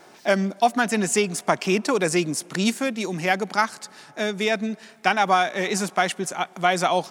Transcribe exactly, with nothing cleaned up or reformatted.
Ähm, oftmals sind es Segenspakete oder Segensbriefe, die umhergebracht äh, werden. Dann aber äh, ist es beispielsweise auch